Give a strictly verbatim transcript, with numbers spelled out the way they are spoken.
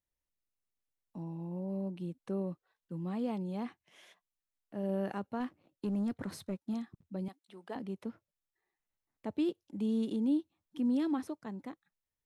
Oh, gitu. Lumayan ya. Eh, apa ininya prospeknya banyak juga gitu. Tapi di ini kimia masuk kan, Kak?